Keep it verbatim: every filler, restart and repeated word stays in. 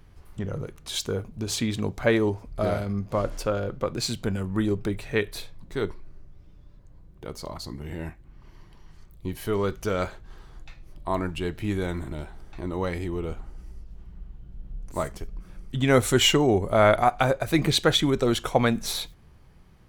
you know, like just the the seasonal pale. Um, yeah. But uh, but this has been a real big hit. Good. That's awesome to hear. You feel it uh, honored J P then in a in the way he would have liked it. You know, for sure. Uh, I I think especially with those comments